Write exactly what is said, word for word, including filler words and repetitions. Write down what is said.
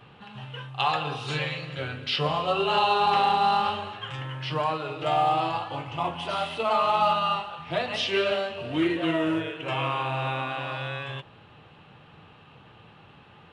Alle singen Tralala, Tralala und Hauptsache Händchen wieder da.